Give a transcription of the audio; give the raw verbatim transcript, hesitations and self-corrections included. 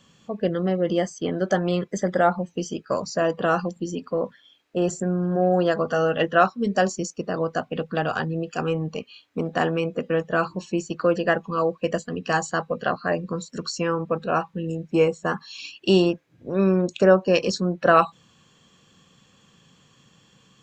o que no me vería haciendo también es el trabajo físico. O sea, el trabajo físico es muy agotador. El trabajo mental sí es que te agota, pero claro, anímicamente, mentalmente, pero el trabajo físico, llegar con agujetas a mi casa por trabajar en construcción, por trabajo en limpieza y mm, creo que es un trabajo